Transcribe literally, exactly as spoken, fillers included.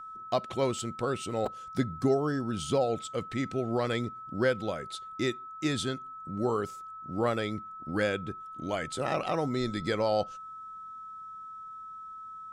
up close and personal the gory results of people running red lights. It isn't worth running red lights. And I, I don't mean to get all